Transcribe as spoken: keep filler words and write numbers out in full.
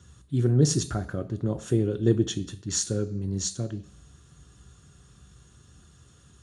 Even Missus Packard did not feel at liberty to disturb him in his study.